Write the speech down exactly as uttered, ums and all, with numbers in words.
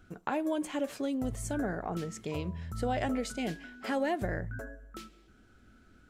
I once had a fling with Summer on this game, so I understand. However,